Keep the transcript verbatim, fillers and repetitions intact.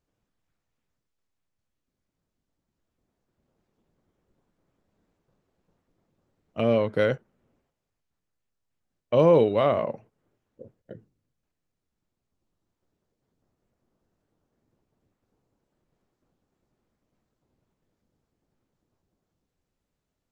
Oh, okay. Oh, wow.